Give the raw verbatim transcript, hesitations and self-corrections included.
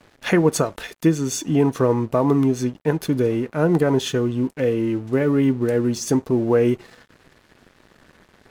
Hey, what's up? This is Ian from Baumann Music, and today I'm gonna show you a very very simple way